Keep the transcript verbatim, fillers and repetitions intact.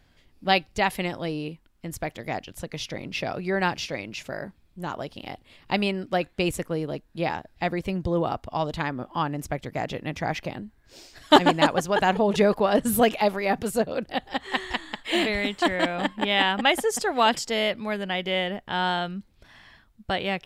Like, definitely Inspector Gadget's like a strange show. You're not strange for not liking it. I mean, like, basically, like, yeah, everything blew up all the time on Inspector Gadget in a trash can. I mean, that was what that whole joke was, like, every episode. Very true. Yeah. My sister watched it more than I did. Um, but yeah,